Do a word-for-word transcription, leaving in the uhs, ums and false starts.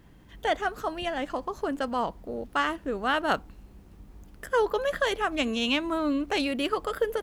แต่ถ้าเขามีอะไรเขาก็ควรจะบอกกูป่ะหรือว่าแบบเขาก็ไม่เคยทำอย่างนี้ไงมึงแต่อยู่ดีเขาก็ขึ้นส